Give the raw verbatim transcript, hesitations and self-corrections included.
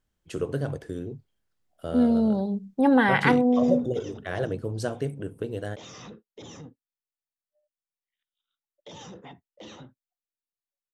chủ động tất cả mọi thứ. Ờ, Ừ, nhưng mà nó chỉ có anh. bất lợi một cái là mình không giao tiếp được với người ta.